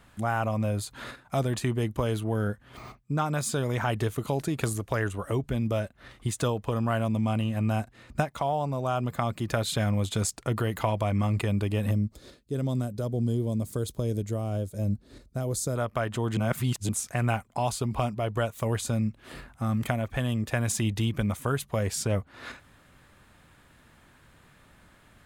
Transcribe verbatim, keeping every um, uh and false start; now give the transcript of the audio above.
lat on those other two big plays were not necessarily high difficulty because the players were open, but he still put them right on the money. And that, that call on the Ladd McConkey touchdown was just a great call by Monken to get him get him on that double move on the first play of the drive. And that was set up by Georgia Evans, and that awesome punt by Brett Thorson, um, kind of pinning Tennessee deep in the first place. So